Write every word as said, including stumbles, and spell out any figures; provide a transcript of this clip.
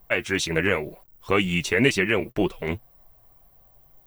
在执行的任务和以前那些任务不同。